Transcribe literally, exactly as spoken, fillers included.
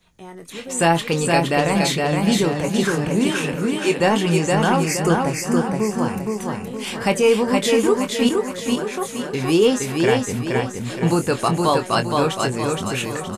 Сашка никогда раньше не видел таких рыжих и даже не знал, что такое бывает. Хотя его лучший друг весь в крапин-крапин, будто попал под дождь звезд.